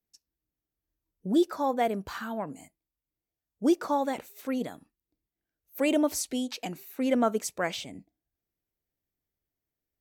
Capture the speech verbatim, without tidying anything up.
We call that empowerment. We call that freedom. Freedom of speech and freedom of expression.